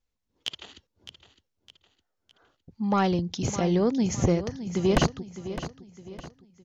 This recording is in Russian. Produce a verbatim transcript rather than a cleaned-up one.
маленький соленый сет две штуки